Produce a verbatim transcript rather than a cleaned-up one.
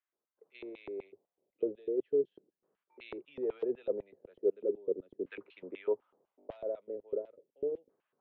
eh, los derechos eh, y deberes de la administración de la gobernación del Quindío para mejorar o